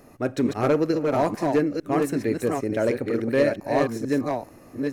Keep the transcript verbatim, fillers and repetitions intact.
மற்றும் அறுபது oxygen concentrators என்று அழைக்கப்படுகின்ற ஆக்சிஜன்